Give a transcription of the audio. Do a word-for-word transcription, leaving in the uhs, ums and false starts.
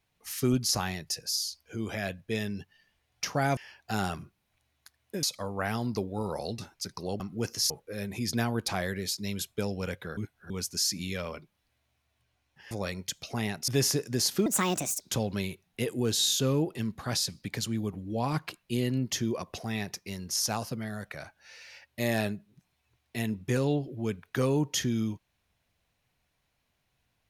food scientists who had been traveling um, around the world. It's a global with the, and he's now retired. His name's Bill Whitaker, who was the C E O and traveling to plants. This this food scientist told me it was so impressive because we would walk into a plant in South America, and and Bill would go to